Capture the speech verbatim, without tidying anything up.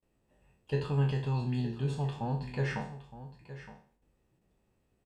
quatre-vingt-quatorze mille deux cent trente Cachan